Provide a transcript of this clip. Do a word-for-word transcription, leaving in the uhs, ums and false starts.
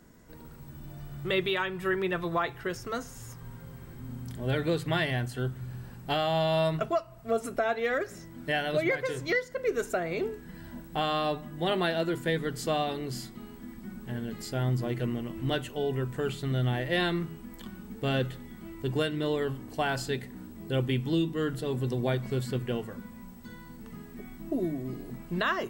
Maybe I'm dreaming of a white Christmas. Well, there goes my answer. Um, what wasn't that yours? Yeah, that was well, yours, mine too. Yours could be the same. Uh, one of my other favorite songs, and it sounds like I'm a much older person than I am, but the Glenn Miller classic, There'll Be Bluebirds Over the White Cliffs of Dover. Ooh, nice.